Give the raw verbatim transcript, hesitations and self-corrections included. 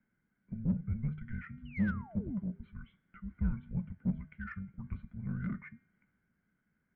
Among investigations involving public officers, two-thirds led to prosecution or disciplinary action.